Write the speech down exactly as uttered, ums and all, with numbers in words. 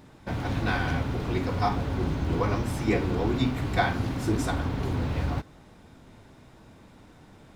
พัฒนาบุคลิกภาพของคุณหรือว่าน้ำเสียงหรือว่าวิธีการสื่อสาร